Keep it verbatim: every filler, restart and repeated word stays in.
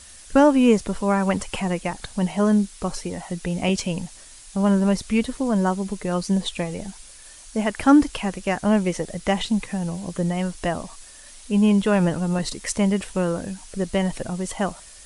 Twelve years before I went to Kattegat, when Helen Bossier had been eighteen, and one of the most beautiful and lovable girls in Australia, there had come to Kattegat on a visit a dashing colonel of the name of Bell, in the enjoyment of a most extended furlough for the benefit of his health.